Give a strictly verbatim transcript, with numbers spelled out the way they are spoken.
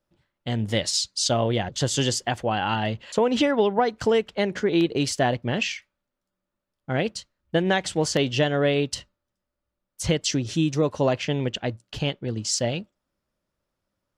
and this. So yeah, just so just F Y I. So in here, we'll right click and create a static mesh. All right. Then next we'll say generate tetrahedral collection, which I can't really say.